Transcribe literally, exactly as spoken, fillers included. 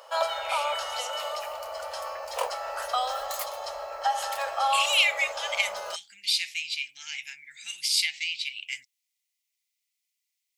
Hey everyone, and welcome to Chef A J Live. I'm your host, Chef A J, and